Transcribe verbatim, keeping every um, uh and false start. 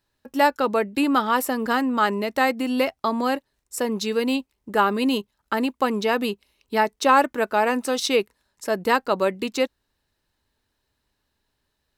भारतांतल्या कबड्डी महासंघान मान्यताय दिल्ले अमर, संजीवनी, गामिनी आनी पंजाबी ह्या चार प्रकारांचो शेक सध्या कबड्डीचेर